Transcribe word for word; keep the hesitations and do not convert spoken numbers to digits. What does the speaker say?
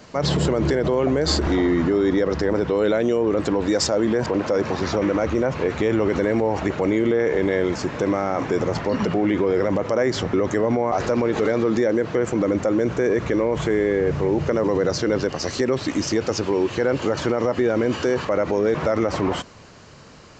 Marzo se mantiene todo el mes y yo diría prácticamente todo el año durante los días hábiles con esta disposición de máquinas, eh, que es lo que tenemos disponible en el sistema de transporte público de Gran Valparaíso. Lo que vamos a estar monitoreando el día miércoles fundamentalmente es que no se produzcan aglomeraciones de pasajeros y si estas se produjeran, reaccionar rápidamente para poder dar la solución.